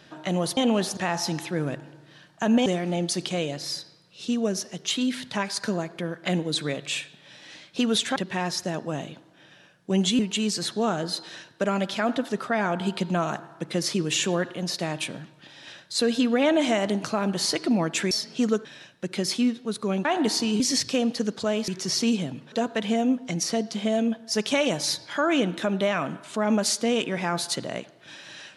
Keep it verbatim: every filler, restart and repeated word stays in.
and was, and was passing through it. A man there named Zacchaeus. He was a chief tax collector and was rich. He was trying to pass that way. When Jesus was, but on account of the crowd, he could not, because he was short in stature. So he ran ahead and climbed a sycamore tree. He looked, because he was going, trying to see. Jesus came to the place to see him, looked up at him and said to him, Zacchaeus, hurry and come down, for I must stay at your house today.